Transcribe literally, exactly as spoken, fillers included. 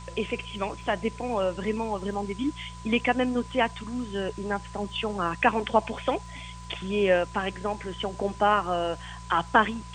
Effectivement, ça dépend euh, vraiment, vraiment des villes. Il est quand même noté à Toulouse une abstention à quarante-trois pour cent, qui est, euh, par exemple, si on compare euh, à Paris,